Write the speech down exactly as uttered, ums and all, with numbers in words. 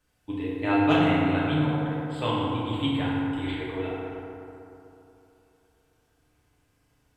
e Albanella minore sono nidificanti irregolari.